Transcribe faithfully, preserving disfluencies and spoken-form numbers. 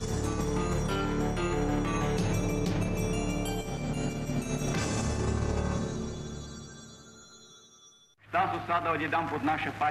Šta su sada odjedanput naše